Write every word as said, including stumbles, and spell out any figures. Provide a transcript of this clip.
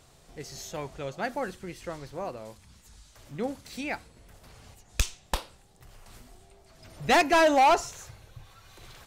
This is so close. My board is pretty strong as well, though. No Kia. That guy lost.